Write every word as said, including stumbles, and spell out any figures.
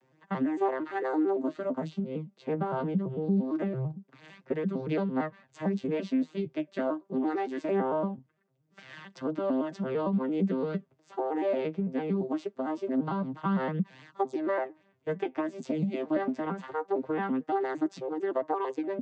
아는 사람 하나 없는 곳으로 가시니 제 마음이 너무 우울해요. 그래도 우리 엄마 잘 지내실 수 있겠죠? 응원해주세요. 저도 저희 어머니도 서울에 굉장히 오고 싶어 하시는 마음 반. 하지만 여태까지 제이의 고향처럼 살았던 고향을 떠나서 친구들과 떨어지는